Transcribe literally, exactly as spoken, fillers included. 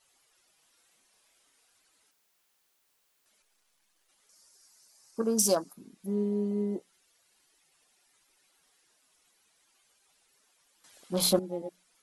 Por exemplo, de deixa-me ver.